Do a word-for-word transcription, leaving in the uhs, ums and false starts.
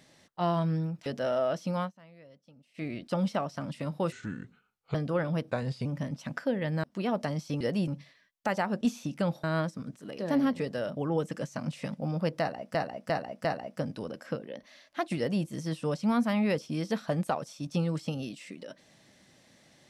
嗯，觉得星光三月进去中小商圈，或许很多人会担心可能抢客人啊，不要担心人力，大家会一起更啊什么之类的。但他觉得活络这个商圈，我们会带来带来带来带来更多的客人。他举的例子是说，星光三月其实是很早期进入信义区的，